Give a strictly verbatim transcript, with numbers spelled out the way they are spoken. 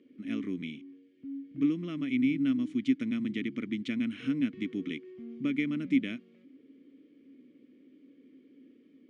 El-Rumi. Belum lama ini nama Fuji tengah menjadi perbincangan hangat di publik. Bagaimana tidak?